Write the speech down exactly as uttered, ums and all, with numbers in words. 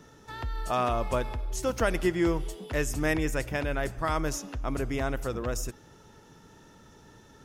Uh, but still trying to give you as many as I can, and I promise I'm going to be on it for the rest of